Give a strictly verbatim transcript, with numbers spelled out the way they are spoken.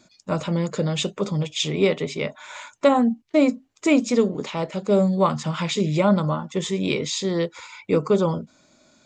然后他们可能是不同的职业这些，但这这一季的舞台它跟往常还是一样的吗？就是也是有各种